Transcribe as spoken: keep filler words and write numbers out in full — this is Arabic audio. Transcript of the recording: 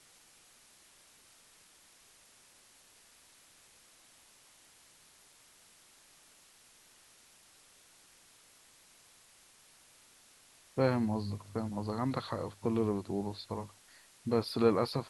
فاهم قصدك فاهم قصدك عندك حق في كل اللي بتقوله الصراحة. بس للأسف